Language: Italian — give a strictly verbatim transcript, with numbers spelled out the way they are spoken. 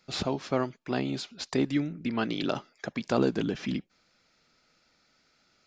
Southern Plains Stadium di Manila, capitale delle Filippine.